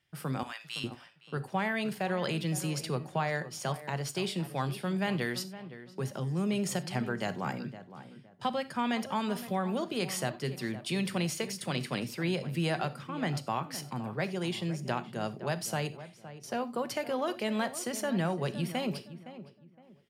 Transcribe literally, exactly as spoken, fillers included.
from O M B, requiring federal agencies to acquire self-attestation forms from vendors with a looming September deadline. Public comment on the form will be accepted through June twenty-sixth, twenty twenty-three via a comment box on the regulations dot gov website. So go take a look and let CISA know what you think.